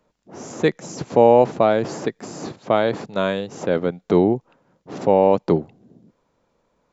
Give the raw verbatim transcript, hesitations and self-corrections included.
six four five six five nine seven two four two